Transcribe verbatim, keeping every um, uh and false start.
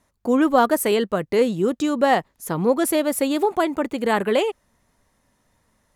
குழுவாக செயல்பட்டு யூட்யூப சமூக சேவை செய்யவும் பயன்படுத்துகிறார்களே